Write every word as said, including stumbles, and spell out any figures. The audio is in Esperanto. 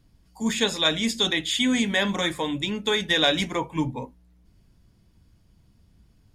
Kuŝas la listo de ĉiuj membroj fondintoj de la Libroklubo.